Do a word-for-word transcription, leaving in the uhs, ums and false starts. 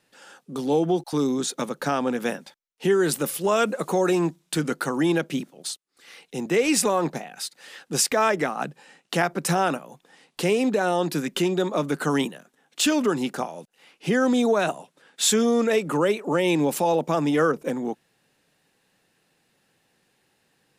Global clues of a common event. Here is the flood according to the Carina peoples. In days long past, the sky god, Capitano, came down to the kingdom of the Carina. Children, he called, hear me well. Soon a great rain will fall upon the earth and will